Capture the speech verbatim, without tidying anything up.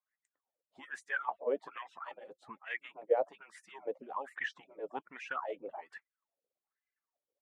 Hier ist der auch heute noch eine zum allgegenwärtigen Stilmittel aufgestiegene rhythmische Eigenheit.